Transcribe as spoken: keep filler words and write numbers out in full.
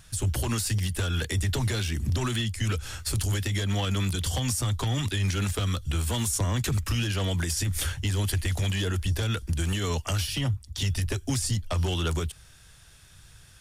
Son pronostic vital était engagé. Dans le véhicule se trouvait également un homme de trente-cinq ans et une jeune femme de vingt-cinq, plus légèrement blessés. Ils ont été conduits à l'hôpital de Niort. Un chien qui était aussi à bord de la voiture